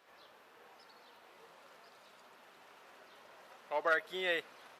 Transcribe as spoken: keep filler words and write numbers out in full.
Olha o barquinho aí.